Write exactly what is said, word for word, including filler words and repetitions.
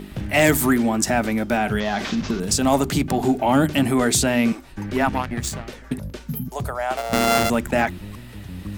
everyone's having a bad reaction to this. And all the people who aren't and who are saying, yeah, I'm on your side, look around like that.